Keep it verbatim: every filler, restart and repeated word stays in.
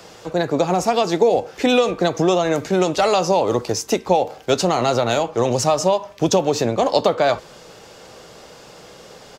그냥 그거 하나 사가지고 필름, 그냥 굴러다니는 필름 잘라서 이렇게 스티커 몇천 원 안 하잖아요. 이런 거 사서 붙여보시는 건 어떨까요?